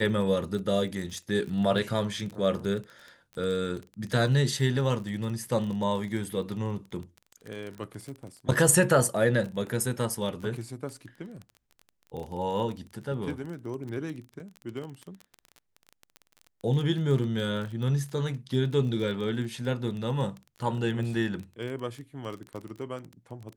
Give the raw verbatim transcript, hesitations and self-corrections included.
Eme vardı, daha gençti. Marek Hamšík vardı. Ee, bir tane şeyli vardı, Yunanistanlı, mavi gözlü, adını unuttum. Ee, Bakasetas mı? Bakasetas, aynen. Bakasetas vardı. Bakasetas gitti mi? Oha, gitti tabii Gitti o. değil mi? Doğru. Nereye gitti? Biliyor musun? Onu bilmiyorum ya. Yunanistan'a geri döndü galiba. Öyle bir şeyler döndü ama tam da emin Baş... değilim. Ee, başka kim vardı kadroda? Ben tam hat-